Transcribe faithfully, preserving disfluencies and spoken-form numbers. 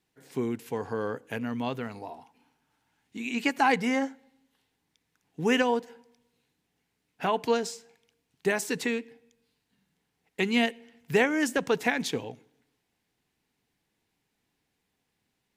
food for her and her mother-in-law. You, you get the idea? Widowed, helpless, destitute. And yet, there is the potential